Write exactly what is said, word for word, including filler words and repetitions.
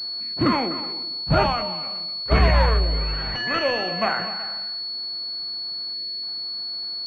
two, one, go! Little Mac.